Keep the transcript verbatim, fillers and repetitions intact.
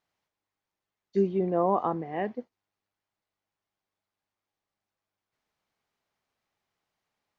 Do you know Ahmed?